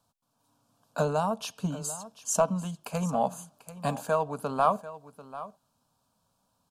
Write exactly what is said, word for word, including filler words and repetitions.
A large piece suddenly came off and fell with a loud